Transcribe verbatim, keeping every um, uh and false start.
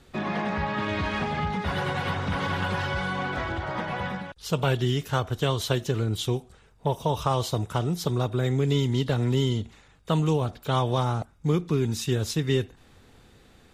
สบายดีข้าพเจ้าไสเจริญสุขหัวข้อข่าวสำคัญสำหรับแรงมื้อนี้มีดังนี้ตำรวจกล่าวว่ามือปืนเสียชีวิต